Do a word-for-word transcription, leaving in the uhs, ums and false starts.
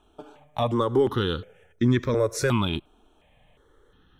однобокая и неполноценная.